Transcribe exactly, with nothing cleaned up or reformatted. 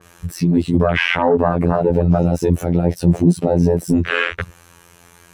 ziemlich überschaubar, gerade wenn wir das im Vergleich zum Fußball setzen.